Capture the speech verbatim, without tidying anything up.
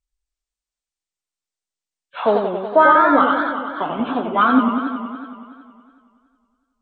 土瓜灣廣途灣